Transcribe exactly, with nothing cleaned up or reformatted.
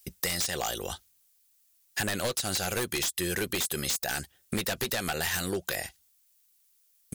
teen selailua. Hänen otsansa rypistyy rypistymistään, mitä pitemmälle hän lukee.